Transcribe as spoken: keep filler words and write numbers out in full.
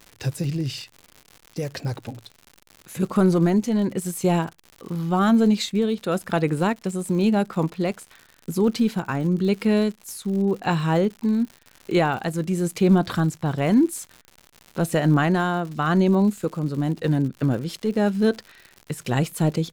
tatsächlich der Knackpunkt. Für Konsumentinnen ist es ja wahnsinnig schwierig. Du hast gerade gesagt, das ist mega komplex, so tiefe Einblicke zu erhalten. Ja, also dieses Thema Transparenz, was ja in meiner Wahrnehmung für KonsumentInnen immer wichtiger wird, ist gleichzeitig